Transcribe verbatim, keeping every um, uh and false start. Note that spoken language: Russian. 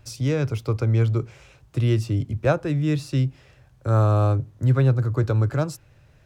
Это что-то между третьей и пятой версией. Непонятно, какой там экран.